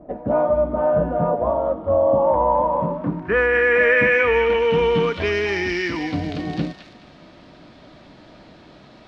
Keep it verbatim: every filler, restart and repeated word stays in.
Come and I want to. Day, oh, day, oh.